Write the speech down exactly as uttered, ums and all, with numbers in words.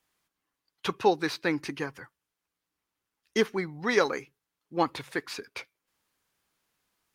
to pull this thing together if we really want to fix it.